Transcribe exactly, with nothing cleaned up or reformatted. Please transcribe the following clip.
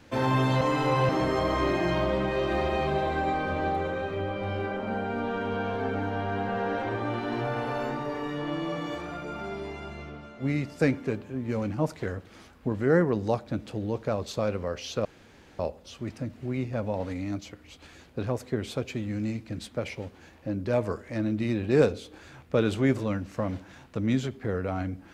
We think that, you know, in healthcare, we're very reluctant to look outside of ourselves. We think we have all the answers, that healthcare is such a unique and special endeavor, and indeed it is. But as we've learned from the music paradigm,